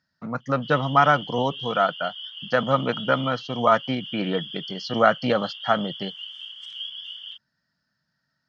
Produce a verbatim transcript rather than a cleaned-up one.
मतलब जब हमारा ग्रोथ हो रहा था, जब हम एकदम शुरुआती पीरियड पे थे, शुरुआती अवस्था में थे।